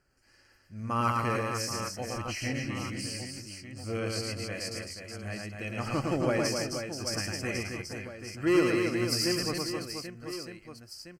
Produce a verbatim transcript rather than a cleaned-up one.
markets, opportunities versus investing. And they, they're not always the same thing. Really, the simplest